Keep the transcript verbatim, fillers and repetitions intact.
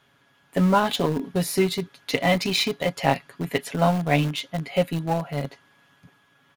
The Martel was suited to anti-ship attack with its long range and heavy warhead.